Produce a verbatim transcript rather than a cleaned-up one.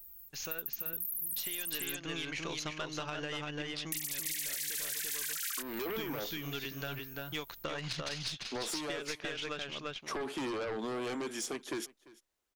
Mesela, mesela şeyi önerirdim, yemiş olsam ben de hala yemediğim için bilmiyorum. Yiyorum ben. Suyumdur illa. Yok daha iyi. Nasıl ya? Karşılaşma. Çok iyi ya, onu yemediysen kes.